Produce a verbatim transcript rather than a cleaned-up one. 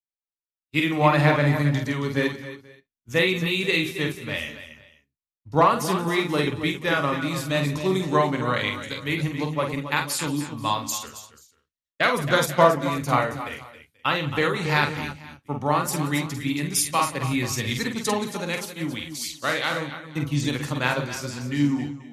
He didn't want to have anything to do with it. They need a fifth man. Bronson Reed laid a beat down on these men, including Roman Reigns, that made him look like an absolute monster. That was the best part of the entire thing. I am very happy for Bronson Reed to be in the spot that he is in, even if it's only for the next few weeks, right? I don't think he's going to come out of this as a new